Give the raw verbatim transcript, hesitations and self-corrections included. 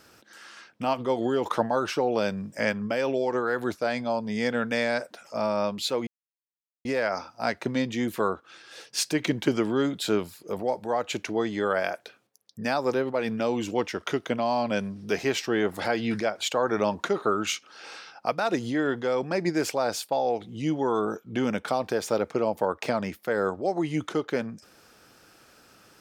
not go real commercial and, and mail order everything on the internet. Um, so yeah, I commend you for sticking to the roots of, of what brought you to where you're at. Now that everybody knows what you're cooking on and the history of how you got started on cookers, about a year ago, maybe this last fall, you were doing a contest that I put on for our county fair. What were you cooking?